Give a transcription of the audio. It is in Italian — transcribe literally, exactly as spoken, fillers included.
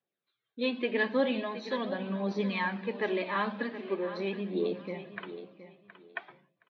Gli integratori non sono dannosi neanche per le altre tipologie di diete.